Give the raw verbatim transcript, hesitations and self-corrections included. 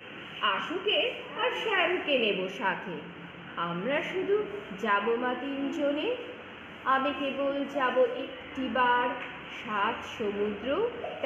আশুকে আর শ্যামকে নেব সাথে, আমরা শুধু যাব মা তিনজনে। আমি কেবল যাব একটিবার, সাত সমুদ্র